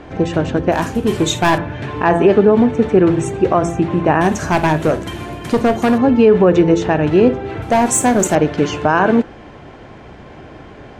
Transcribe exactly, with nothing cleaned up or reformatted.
اغتشاشات اخیر کشور از اقدامات تروریستی آسیب دیده‌اند خبر داد. کتابخانه‌های واجد شرایط در سراسر کشور